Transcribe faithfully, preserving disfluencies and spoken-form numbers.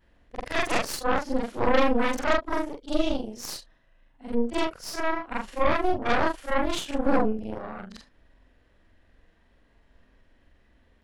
The cottage stood in the flooring went up with ease, and Dick saw a fairly well-furnished room beyond.